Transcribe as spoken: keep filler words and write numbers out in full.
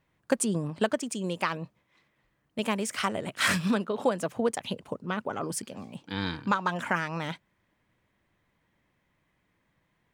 ก็จริงแล้วก็จริงๆในการในการดิสคัสหลายๆครั้งมันก็ควรจะพูดจากเหตุผลมากกว่าเรารู้สึกยังไงบางบางครั้งนะ